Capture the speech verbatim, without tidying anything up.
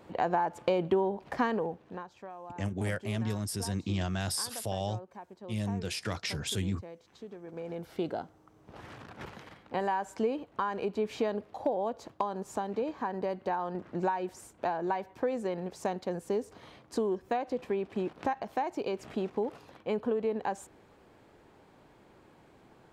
That's Edo, Kano, Nasarawa, and where ambulances and E M S and fall in the structure. So you to the remaining figure. And lastly, an Egyptian court on Sunday handed down life, uh, life prison sentences to thirty-three pe thirty-eight people, including a